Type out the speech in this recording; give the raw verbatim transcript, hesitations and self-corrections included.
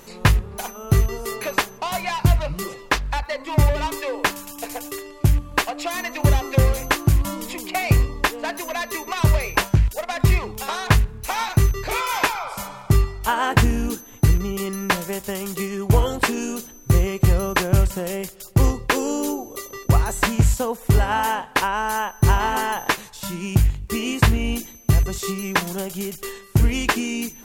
Cause all y'all others out there doing what I'm doing, or trying to do what I'm doing, but you can't. So I do what I do my way. What about you? Huh? Huh? Come on! I do any and everything you want to make your girl say, ooh, ooh, why's he so fly? I, I, she beats me, never she wanna get freaky